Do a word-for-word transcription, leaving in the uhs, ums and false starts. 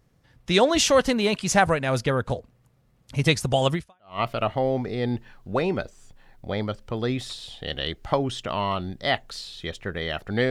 The only sure thing the Yankees have right now is Gerrit Cole. He takes the ball every five. Off at a home in Weymouth. Weymouth police in a post on X yesterday afternoon.